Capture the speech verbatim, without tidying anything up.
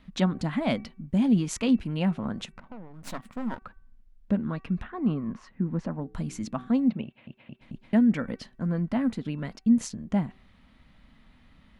jumped ahead, barely escaping the avalanche of coral and soft rock. But my companions, who were several paces behind me, under it, and undoubtedly met instant death.